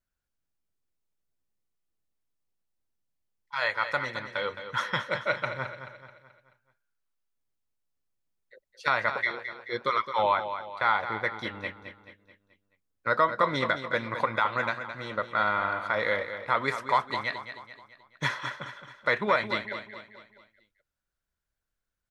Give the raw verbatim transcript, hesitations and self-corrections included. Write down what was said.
ใช่ครับถ้ามีเงินเติมใช่ครับคือคือตัวละครใช่คือสกินเนี่ยแล้วก็ก็มีแบบเป็นคนดังด้วยนะมีแบบอ่าใครเอ่ยทาวิสสก็อตอย่างเงี้ยไปทั่วจริง